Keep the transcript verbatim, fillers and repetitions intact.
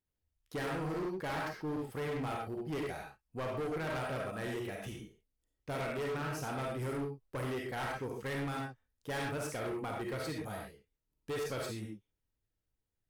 क्यानोहरू काठको फ्रेममा खोपिएका वा बोक्राबाट बनाइएका थिए, तर निर्माण सामग्रीहरू पहिले काठको फ्रेममा क्यानभसका रूपमा विकसित भए। त्यसपछि